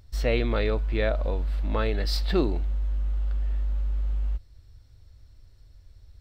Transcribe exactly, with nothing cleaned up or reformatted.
say myopia of minus two.